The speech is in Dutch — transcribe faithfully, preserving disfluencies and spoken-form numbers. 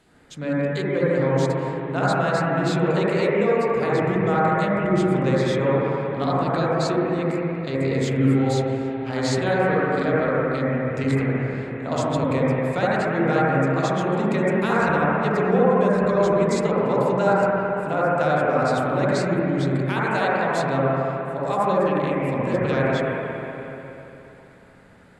Ik ben je host. Naast mij zit Michel, a k a. Noot. Hij is beatmaker en producer van deze show. Aan de andere kant zit Nick, a k a. Schuurvos. Hij is schrijver, rapper en dichter. En als je hem zo kent, fijn dat je weer bij bent. Als je hem nog niet kent, aangenaam. Je hebt een mooi moment gekozen om in te stappen. Want vandaag, vanuit de thuisbasis van Legacy of Music aan het eind Amsterdam, voor aflevering één van Wegbereiders.